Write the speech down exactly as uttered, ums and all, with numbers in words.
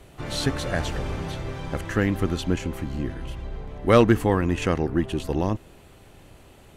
Six astronauts have trained for this mission for years, well before any shuttle reaches the launch.